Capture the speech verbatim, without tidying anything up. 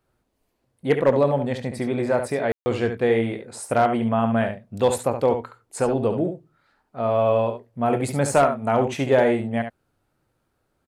Je problémom dnešnej civilizácie aj to, že tej stravy máme dostatok celú dobu? Uh, mali by sme sa naučiť aj nejak